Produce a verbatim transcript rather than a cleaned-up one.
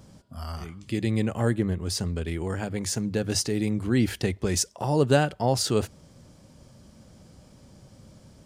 Ah. Getting in an argument with somebody or having some devastating grief take place. All of that also affects